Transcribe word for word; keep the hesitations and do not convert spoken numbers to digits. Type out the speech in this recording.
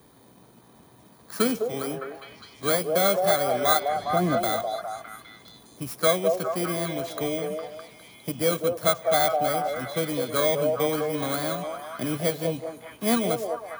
Crucially, Greg does have a lot to complain about. He struggles to fit in with school, he deals with tough classmates, including a girl who bullies him around, and he has an endless